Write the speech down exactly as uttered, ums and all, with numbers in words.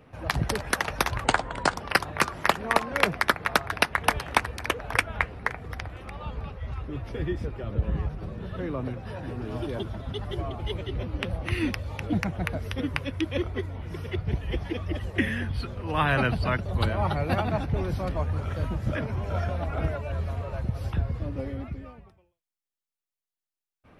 Ei sekään voi. Heillä nyt. Lahelle sakkoja. Lahelle ja tästä tuli sakot nyt.